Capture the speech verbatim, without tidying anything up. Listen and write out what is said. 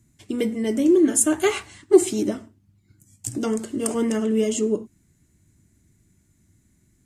يمدلنا دايما نصائح مفيدة. دونك لو غونور lui a joué